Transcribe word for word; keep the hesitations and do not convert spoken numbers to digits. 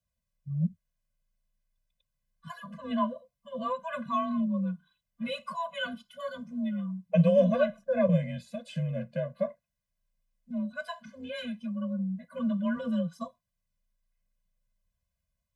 응? 화장품이라고? 너 얼굴에 바르는 거는 메이크업이랑 기초 화장품이랑. 아, 너가 화장품이라고 얘기했어? 질문할 때 아까? 어, 화장품이야 이렇게 물어봤는데. 그럼 너 뭘로 들었어?